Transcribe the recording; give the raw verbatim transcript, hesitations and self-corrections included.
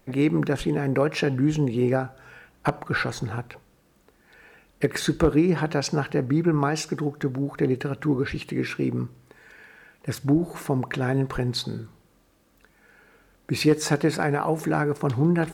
geben, dass ihn ein deutscher Düsenjäger abgeschossen hat. Exupéry hat das nach der Bibel meistgedruckte Buch der Literaturgeschichte geschrieben, das Buch vom kleinen Prinzen. Bis jetzt hat es eine Auflage von